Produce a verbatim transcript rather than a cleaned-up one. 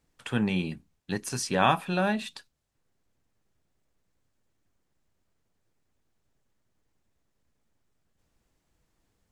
Tournee. Letztes Jahr vielleicht?